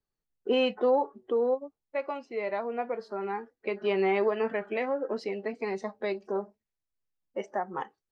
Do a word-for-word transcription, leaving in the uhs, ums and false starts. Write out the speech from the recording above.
¿Y tú, tú te consideras una persona que tiene buenos reflejos o sientes que en ese aspecto estás mal?